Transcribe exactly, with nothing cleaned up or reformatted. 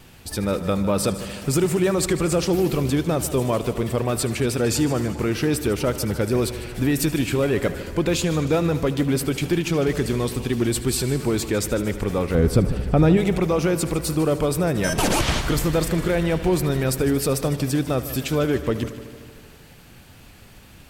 Донбасса. Взрыв Ульяновской произошел утром девятнадцатого марта. По информации МЧС России, в момент происшествия в шахте находилось двести три человека. По уточненным данным, погибли сто четыре человека, девяносто три были спасены, поиски остальных продолжаются. А на юге продолжается процедура опознания. В Краснодарском крае неопознанными остаются останки девятнадцати человек, погиб...